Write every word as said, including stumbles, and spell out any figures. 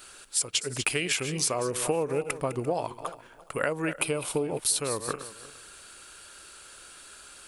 Such indications are afforded by the walk to every careful observer.